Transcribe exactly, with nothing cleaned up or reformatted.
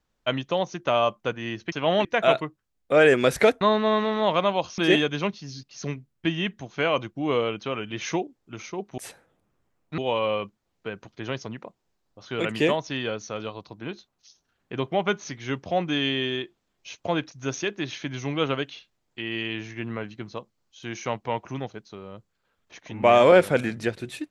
À mi-temps, tu sais, t'as, t'as des spectacles. C'est vraiment le tac un Ah, peu. ouais, les mascottes, Non, non, non, non, rien à voir. C'est, il y a ok? des gens qui, qui sont payés pour faire, du coup, euh, tu vois, les shows, le show pour, pour, euh, ben, pour que les gens ils s'ennuient pas. Parce que la Ok. mi-temps, c'est, euh, ça dure trente minutes. Et donc, moi, en fait, c'est que je prends des, je prends des petites assiettes et je fais des jonglages avec. Et je gagne ma vie comme ça. C'est- Je suis un peu un clown, en fait. euh, Je suis qu'une Bah merde. ouais, euh, fallait le dire tout de suite.